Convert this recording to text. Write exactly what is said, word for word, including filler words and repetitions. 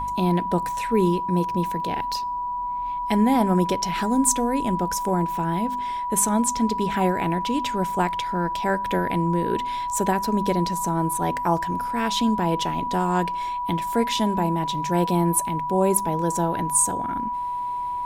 in book three, Make Me Forget. And then when we get to Helen's story in books four and five, the songs tend to be higher energy to reflect her character and mood. So that's when we get into songs like I'll Come Crashing by A Giant Dog, and Friction by Imagine Dragons, and Boys by Lizzo, and so on.